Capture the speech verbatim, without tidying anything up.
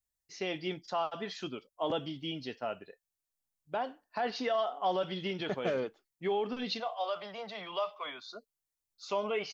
sevdiğim tabir şudur. Alabildiğince tabiri. Ben her şeyi alabildiğince koyarım. Evet. Yoğurdun içine alabildiğince yulaf koyuyorsun. Sonra işte